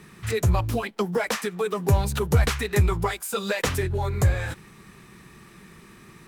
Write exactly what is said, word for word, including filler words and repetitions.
Did my point erected with the wrongs corrected and the right selected. One man.